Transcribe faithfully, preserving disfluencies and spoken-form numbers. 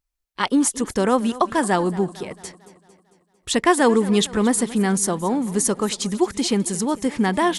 A instruktorowi okazały bukiet. Przekazał również promesę finansową w wysokości dwóch tysięcy złotych na dalsze